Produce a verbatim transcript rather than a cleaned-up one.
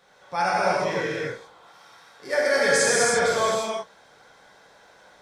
para aplaudir. E agradecer a pessoa